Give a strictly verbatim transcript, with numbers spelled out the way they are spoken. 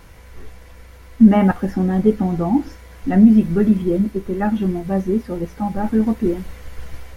Même après son indépendance, la musique bolivienne était largement basée sur les standards européens.